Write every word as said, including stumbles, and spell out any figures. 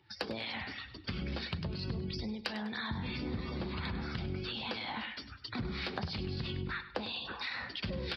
Stare. Slopes in your brown eyes. Sexy hair. I'll shake, shake my thing.